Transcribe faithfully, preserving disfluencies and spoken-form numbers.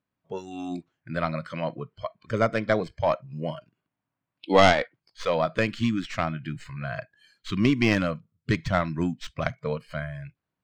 and then I'm going to come up with part, because I think that was part one. Right. So I think he was trying to do from that. So me being a big time Roots, Black Thought fan,